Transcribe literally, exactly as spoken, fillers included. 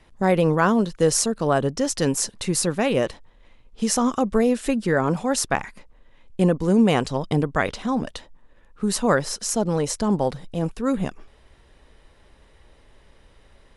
Riding round this circle at a distance to survey it, he saw a brave figure on horseback, in a blue mantle and a bright helmet, whose horse suddenly stumbled and threw him.